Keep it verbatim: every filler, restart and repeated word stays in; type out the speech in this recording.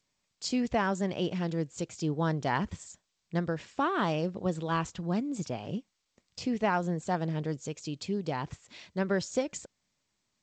two thousand eight hundred sixty-one deaths. Number five was last Wednesday, two thousand seven hundred sixty-two deaths. Number six,